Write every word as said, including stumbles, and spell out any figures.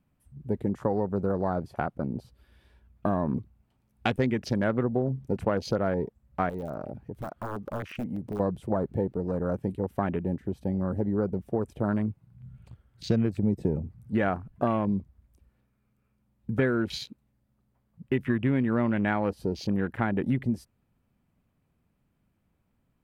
the control over their lives happens. Um, I think it's inevitable. That's why I said I, I, uh, if I, I'll, I'll shoot you Glob's white paper later. I think you'll find it interesting. Or have you read The Fourth Turning? Send it to me too. Yeah. Um, there's, if you're doing your own analysis and you're kind of, you can